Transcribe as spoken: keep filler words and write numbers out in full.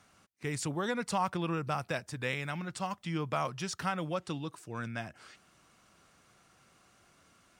Okay, so we're going to talk a little bit about that today, and I'm going to talk to you about just kind of what to look for in that.